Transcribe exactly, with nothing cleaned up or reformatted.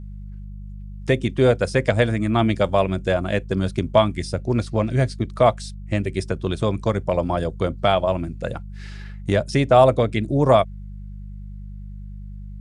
teki työtä sekä Helsingin Namikan valmentajana että myöskin pankissa, kunnes vuonna yhdeksänkymmentäkaksi Henrikistä tuli Suomen koripallomaajoukkueen päävalmentaja. Ja siitä alkoikin ura